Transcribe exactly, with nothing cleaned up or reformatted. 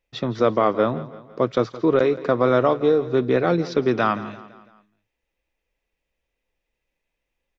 się w zabawę, podczas której kawalerowie wybierali sobie damy.